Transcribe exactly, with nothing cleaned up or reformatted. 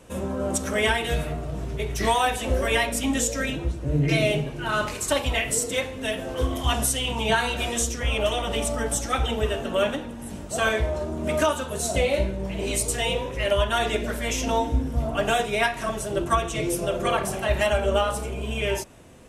It's creative, it drives and creates industry, and um, it's taking that step that I'm seeing the aid industry and a lot of these groups struggling with at the moment. So because it was Stan and his team, and I know they're professional, I know the outcomes and the projects and the products that they've had over the last few years,